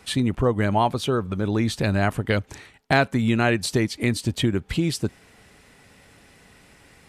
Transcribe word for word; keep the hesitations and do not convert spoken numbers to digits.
Senior Program Officer of the Middle East and Africa at the United States Institute of Peace. The